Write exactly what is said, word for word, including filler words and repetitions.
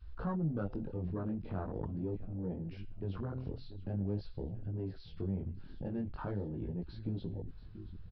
Common method of running cattle on the open range is reckless and wasteful in the extreme and entirely inexcusable.